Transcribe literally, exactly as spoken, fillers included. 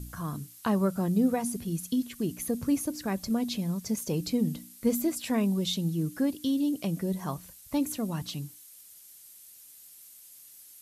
com. I work on new recipes each week, so please subscribe to my channel to stay tuned. This is Trang wishing you good eating and good health. Thanks for watching.